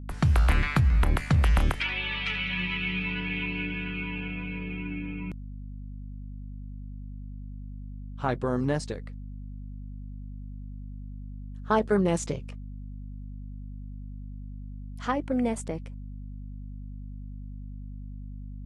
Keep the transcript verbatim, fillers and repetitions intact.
Hypermnestic. Hypermnestic. Hypermnestic.